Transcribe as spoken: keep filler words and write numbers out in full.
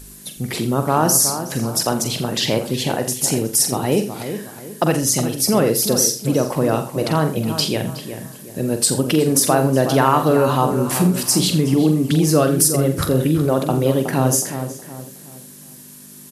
Ein Klimagas, fünfundzwanzig Mal schädlicher als C O zwei. Aber das ist ja nichts Neues, dass Wiederkäuer Methan emittieren. Wenn wir zurückgehen, zweihundert Jahre, haben fünfzig Millionen Bisons in den Prärien Nordamerikas